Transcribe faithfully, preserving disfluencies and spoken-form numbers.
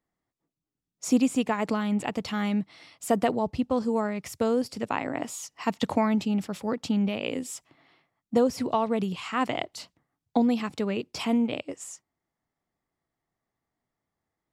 C D C guidelines at the time said that while people who are exposed to the virus have to quarantine for fourteen days, those who already have it only have to wait ten days.